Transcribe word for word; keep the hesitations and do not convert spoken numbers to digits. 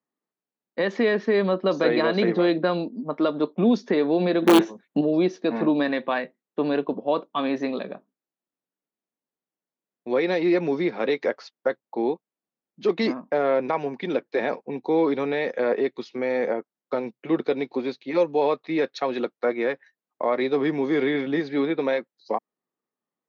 ऐसे-ऐसे मतलब सही बात, सही वैज्ञानिक जो बात। एकदम मतलब जो क्लूज़ थे वो मेरे को इस बिल्कुल। मूवीज़ के थ्रू हुँ। मैंने पाए, तो मेरे को बहुत अमेज़िंग लगा। वही ना, ये मूवी हर एक एस्पेक्ट को जो कि हाँ। अ, नामुमकिन लगते हैं, उनको इन्होंने अ, एक उसमें अ, कन्क्लूड करने की कोशिश की है और बहुत ही अच्छा मुझे लगता है गया है और ये तो अभी मूवी री-रिलीज़ भी हुई थी तो मैं वा